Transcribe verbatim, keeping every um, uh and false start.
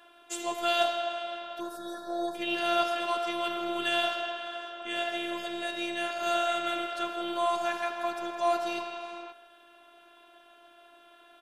مصطفى تفلحوا في الآخرة والأولى. يا أيها الذين آمنوا اتقوا الله حق تقاته